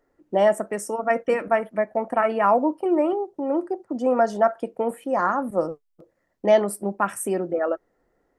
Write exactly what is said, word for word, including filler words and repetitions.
né? Essa pessoa vai ter, vai, vai contrair algo que nem nunca podia imaginar, porque confiava, né, no, no parceiro dela.